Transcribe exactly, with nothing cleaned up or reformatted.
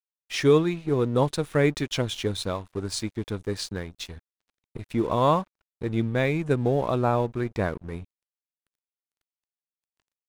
Surely you are not afraid to trust yourself with a secret of this nature. If you are, then you may the more allowably doubt me.